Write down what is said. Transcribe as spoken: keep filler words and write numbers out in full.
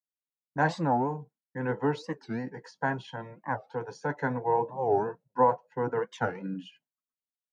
National university expansion after the Second World War brought further change.